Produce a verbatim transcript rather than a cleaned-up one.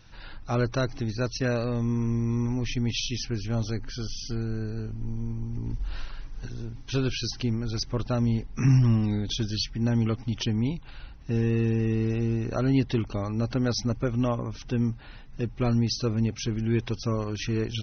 ale ta aktywizacja um, musi mieć ścisły związek z, z, z przede wszystkim ze sportami czy dyscyplinami lotniczymi, yy, ale nie tylko. Natomiast na pewno w tym plan miejscowy nie przewiduje to, co się, że